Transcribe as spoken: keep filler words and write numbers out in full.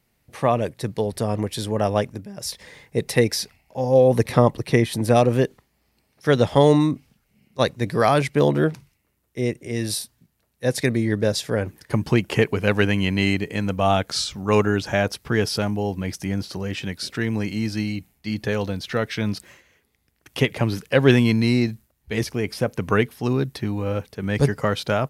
product to bolt on, which is what I like the best. It takes all the complications out of it. For the home, like the garage builder, it is, that's going to be your best friend. Complete kit with everything you need in the box, rotors, hats, pre-assembled, makes the installation extremely easy, detailed instructions. The kit comes with everything you need, basically except the brake fluid to uh, to make but, your car stop.